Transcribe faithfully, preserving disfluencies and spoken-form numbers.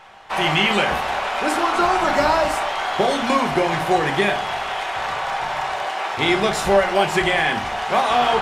The knee lift. This one's over, guys. Bold move going for it again. He looks for it once again. Uh-oh.